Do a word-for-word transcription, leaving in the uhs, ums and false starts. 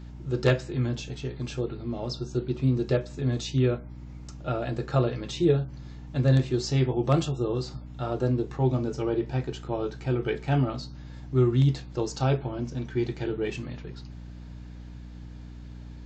the depth image. Actually, I can show it with a mouse, with the, between the depth image here uh, and the color image here. And then if you save a whole bunch of those, uh, then the program that's already packaged called Calibrate Cameras will read those tie points and create a calibration matrix.